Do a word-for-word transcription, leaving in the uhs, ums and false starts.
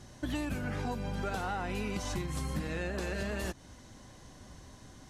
غير الحب أعيش ازاي؟